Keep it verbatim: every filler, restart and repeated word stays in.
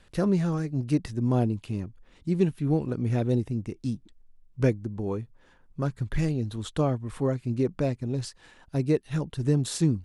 Tell me how I can get to the mining camp, even if you won't let me have anything to eat," begged the boy. "My companions will starve before I can get back unless I get help to them soon."